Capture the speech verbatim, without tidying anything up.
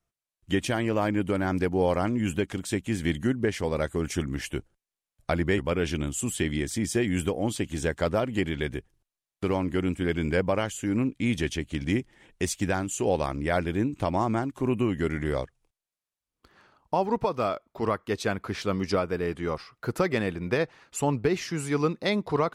Geçen yıl aynı dönemde bu oran yüzde kırk sekiz virgül beş olarak ölçülmüştü. Ali Bey Barajı'nın su seviyesi ise yüzde on sekize kadar geriledi. Drone görüntülerinde baraj suyunun iyice çekildiği, eskiden su olan yerlerin tamamen kuruduğu görülüyor. Avrupa'da kurak geçen kışla mücadele ediyor. Kıta genelinde son beş yüz yılın en kurak